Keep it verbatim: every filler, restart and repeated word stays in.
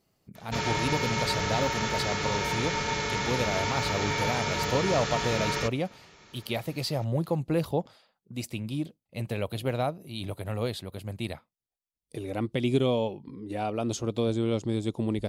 han ocurrido, que nunca se han dado, que nunca se han producido, que pueden además adulterar la historia o parte de la historia y que hace que sea muy complejo distinguir entre lo que es verdad y lo que no lo es, lo que es mentira. El gran peligro, ya hablando sobre todo desde los medios de comunicación,